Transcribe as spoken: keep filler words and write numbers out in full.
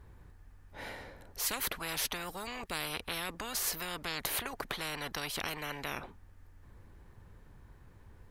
Softwarestörung bei Airbus wirbelt Flugpläne durcheinander.